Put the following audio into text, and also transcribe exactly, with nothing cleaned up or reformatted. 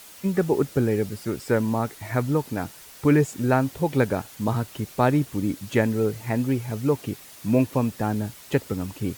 ꯏꯪꯗꯕ ꯎꯠꯄ ꯂꯩꯔꯕꯁꯨ ꯁꯔ ꯃꯥꯔꯛ ꯍꯦꯚ꯭ꯂꯣꯛꯅ ꯄꯨꯂꯤꯁ ꯂꯥꯟꯊꯣꯛꯂꯒ ꯃꯍꯥꯛꯀꯤ ꯄꯥꯔꯤ ꯄꯨꯔꯤ ꯖꯦꯅꯔꯦꯜ ꯍꯦꯟꯔꯤ ꯍꯦꯚ꯭ꯂꯣꯛꯀꯤ ꯃꯣꯡꯐꯝ ꯇꯥꯟꯅ ꯆꯠꯄ ꯉꯝꯈꯤ꯫